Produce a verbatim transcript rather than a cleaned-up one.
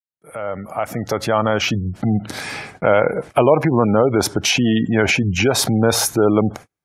Um, I think Tatiana, she, uh, a lot of people don't know this, but she, you know, she just missed the Olymp